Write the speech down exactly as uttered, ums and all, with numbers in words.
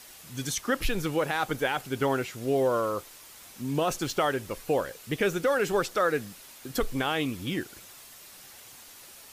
the descriptions of what happens after the Dornish War must have started before it. Because the Dornish War started, it took nine years.